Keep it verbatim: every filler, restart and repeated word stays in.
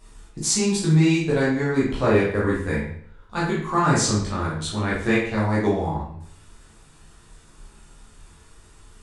It seems to me that I merely play at everything. I could cry sometimes when I think how I go on.